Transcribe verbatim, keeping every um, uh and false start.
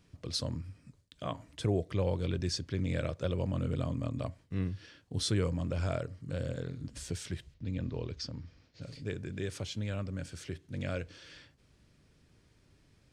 som ja, tråklag eller disciplinerat eller vad man nu vill använda. Mm. Och så gör man det här eh, förflyttningen då liksom. Det, det, det är fascinerande med förflyttningar.